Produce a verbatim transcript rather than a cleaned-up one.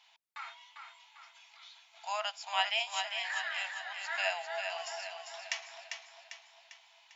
город смоленщина, Иркутская область.